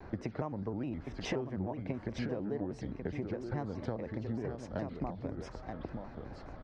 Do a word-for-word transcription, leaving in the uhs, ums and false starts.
It's a common belief that children won't take computer literacy if you just have them tell their computers and smartphones.